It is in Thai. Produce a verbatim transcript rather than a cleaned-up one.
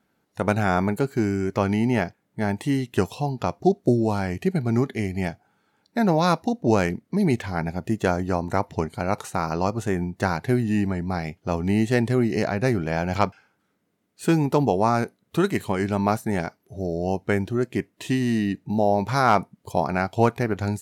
แต่ปัญหามันก็คือตอนนี้เนี่ยงานที่เกี่ยวข้องกับผู้ป่วยที่เป็นมนุษย์เองเนี่ยแน่นอนว่าผู้ป่วยไม่มีทางนะครับที่จะยอมรับผลการรักษา ร้อยเปอร์เซ็นต์ จากเทคโนโลยีใหม่ๆเหล่านี้เช่นเทคโนโลยี เอ ไอ ได้อยู่แล้วนะครับซึ่งต้องบอกว่าธุรกิจของอีลอน มัสก์เนี่ยโหเป็นธุรกิจที่มองภาพของอนาคตให้เป็นทั้ง